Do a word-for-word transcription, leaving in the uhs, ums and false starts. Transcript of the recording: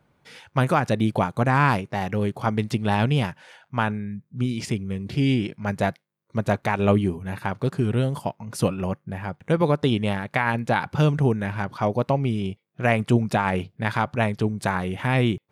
มันก็อาจจะดีกว่าก็ได้แต่โดยความเป็นจริงแล้วเนี่ยมันมีอีกสิ่งหนึ่งที่มันจะมันจะกันเราอยู่นะครับก็คือเรื่องของส่วนลดนะครับโดยปกติเนี่ยการจะเพิ่มทุนนะครับเขาก็ต้องมีแรงจูงใจนะครับแรงจูงใจให้